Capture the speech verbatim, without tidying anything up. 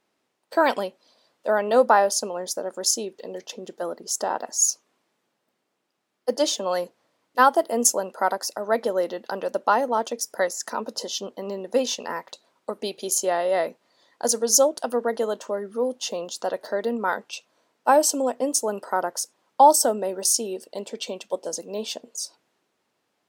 Currently, there are no biosimilars that have received interchangeability status. Additionally, now that insulin products are regulated under the Biologics Price Competition and Innovation Act, or B P C I A, as a result of a regulatory rule change that occurred in March, biosimilar insulin products also may receive interchangeable designations.